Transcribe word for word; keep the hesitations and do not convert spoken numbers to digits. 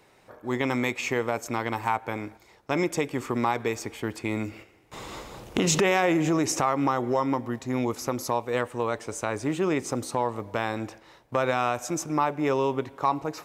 We're gonna make sure that's not gonna happen. Let me take you through my basics routine. Each day I usually start my warm-up routine with some sort of airflow exercise. Usually it's some sort of a bend, but uh, since it might be a little bit complex